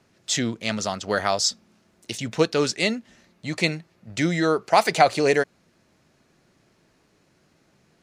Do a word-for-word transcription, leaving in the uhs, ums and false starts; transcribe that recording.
to Amazon's warehouse. If you put those in, you can do your profit calculator.